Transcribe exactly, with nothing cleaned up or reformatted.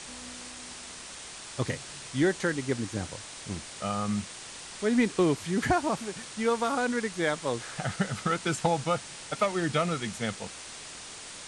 Okay, your turn to give an example. Oof. Um, what do you mean, oof? You have you have a hundred examples. I wrote this whole book. I thought we were done with examples.